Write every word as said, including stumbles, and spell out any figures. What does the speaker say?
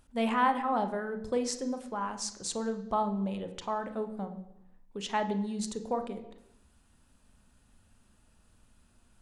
They had, however, replaced in the flask a sort of bung made of tarred oakum, which had been used to cork it.